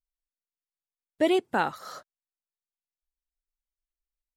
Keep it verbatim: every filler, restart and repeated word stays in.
Prepag.